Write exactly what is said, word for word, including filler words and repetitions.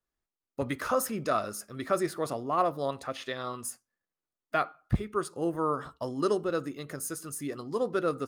But because he does, and because he scores a lot of long touchdowns, that papers over a little bit of the inconsistency and a little bit of the